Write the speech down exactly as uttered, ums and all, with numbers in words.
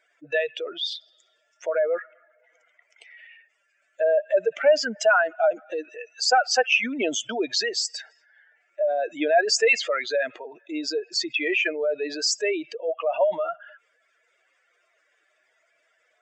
debtors forever. Uh, at the present time, uh, such, such unions do exist. Uh, the United States, for example, is a situation where there is a state, Oklahoma,